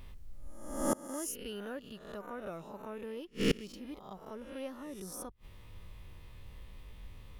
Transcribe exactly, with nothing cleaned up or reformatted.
মই স্পেইনৰ টিকটকৰ দৰ্শকৰ দৰেই পৃথিৱীত অকলশৰীয়া হোৱাৰ দুঃস্বপ্ন